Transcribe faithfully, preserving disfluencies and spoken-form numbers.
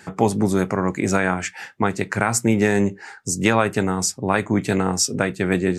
Povzbudzuje prorok Izajáš. Majte krásny deň, zdieľajte nás, lajkujte nás, dajte vedieť